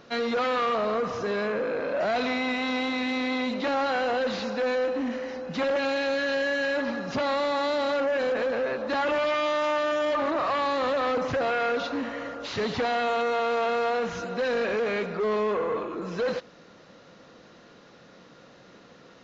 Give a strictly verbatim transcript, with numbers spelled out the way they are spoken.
یاس علی گشته گرفتار در آتش شکسته گل